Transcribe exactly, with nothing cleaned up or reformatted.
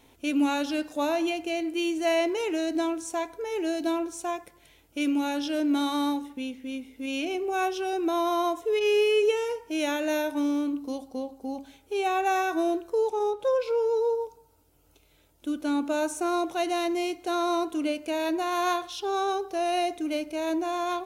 Et moi je croyais qu'elle disait « mets-le dans le sac, mets-le dans le sac ». Et moi je m'enfuis, fuis, fuis, et moi je m'enfuyais. Et à la ronde, cours, cours, cours, et à la ronde, courons toujours. Tout en passant près d'un étang, tous les canards chantaient, tous les canards